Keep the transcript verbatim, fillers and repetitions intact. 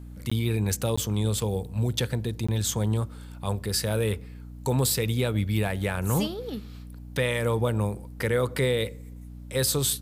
en Estados Unidos, o mucha gente tiene el sueño, aunque sea de cómo sería vivir allá, ¿no? Sí. Pero bueno, creo que esos